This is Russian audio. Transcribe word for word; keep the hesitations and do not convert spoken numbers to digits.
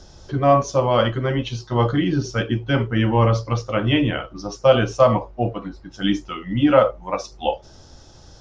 финансово-экономического кризиса и темпы его распространения застали самых опытных специалистов мира врасплох.